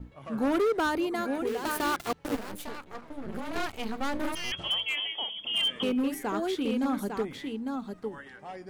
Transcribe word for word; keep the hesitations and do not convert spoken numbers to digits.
ગોળીબારીના ખુલાસા અપૂર્ણ, ઘણા અહેવાલો તેનું સાક્ષી ન હતો.